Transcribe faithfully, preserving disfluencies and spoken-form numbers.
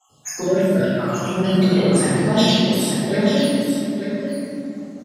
Going for complimented and questions and questions.